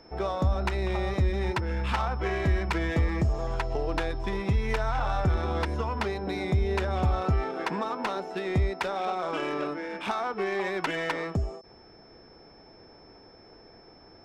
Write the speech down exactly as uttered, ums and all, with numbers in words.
calling, habibi, Junetia, Sominia, Mamacita, habibi.